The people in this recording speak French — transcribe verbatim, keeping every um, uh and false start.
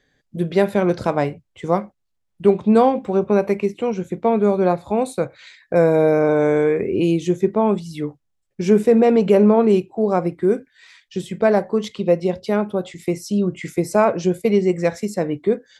de bien faire le travail, tu vois. Donc non, pour répondre à ta question, je fais pas en dehors de la France euh, et je fais pas en visio. Je fais même également les cours avec eux. Je suis pas la coach qui va dire, tiens, toi tu fais ci ou tu fais ça. Je fais les exercices avec eux